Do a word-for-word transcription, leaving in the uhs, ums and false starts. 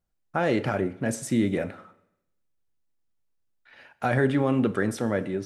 Hi, Toddy. Nice to see you again. I heard you wanted to brainstorm ideas